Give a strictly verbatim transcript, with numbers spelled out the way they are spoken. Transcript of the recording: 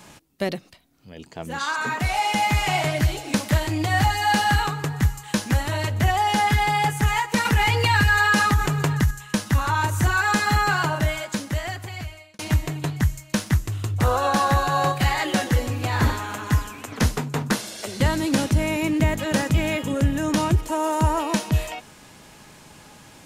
በደንብ መልካም ነሽ